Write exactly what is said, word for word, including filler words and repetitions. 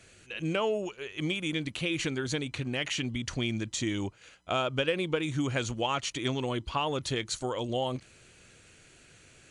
no immediate indication there's any connection between the two, uh, but anybody who has watched Illinois politics for a long